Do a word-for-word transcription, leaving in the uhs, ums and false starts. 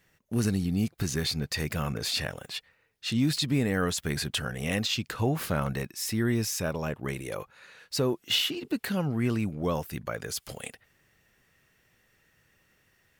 was in a unique position to take on this challenge. She used to be an aerospace attorney, and she co-founded Sirius Satellite Radio, so she'd become really wealthy by this point.